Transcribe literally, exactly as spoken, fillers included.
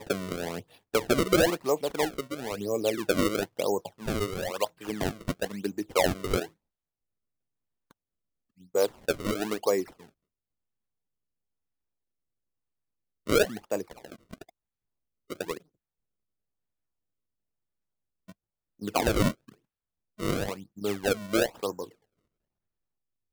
بس بالنسبه لك لو في الاخر قلت الدنيا يعني هو اللي قال لي تمرين او تحميل رحت جيم تمرين بالبيت بس تمرين كويس مختلفه بتعمل بيحصل برضه